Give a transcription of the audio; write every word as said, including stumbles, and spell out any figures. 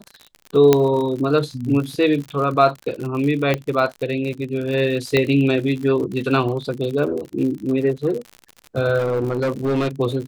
तो मतलब मुझसे भी थोड़ा बात कर, हम भी बैठ के बात करेंगे कि जो है शेयरिंग में भी जो जितना हो सकेगा वो मेरे से अ, मतलब वो मैं कोशिश